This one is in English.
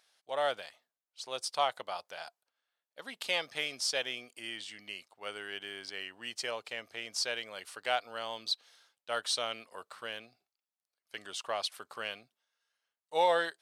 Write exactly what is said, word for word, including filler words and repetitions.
What are they? So let's talk about that. Every campaign setting is unique, whether it is a retail campaign setting like Forgotten Realms, Dark Sun, or Krynn, fingers crossed for Krynn, or